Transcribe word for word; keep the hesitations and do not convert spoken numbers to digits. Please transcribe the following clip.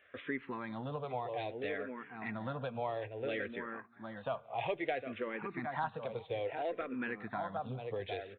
free-flowing, a little bit more out there, more out and a little bit more and a little layer zero. Layer so I hope you guys enjoyed the fantastic episode all about mimetic design with Luke Burgess.